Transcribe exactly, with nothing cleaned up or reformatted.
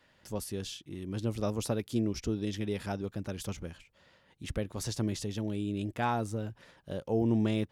de vocês, mas na verdade vou estar aqui no estúdio de Engenharia Rádio a cantar isto aos berros. E espero que vocês também estejam aí em casa uh, ou no metro